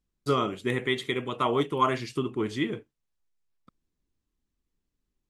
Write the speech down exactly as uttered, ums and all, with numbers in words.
anos, de repente querer botar oito horas de estudo por dia,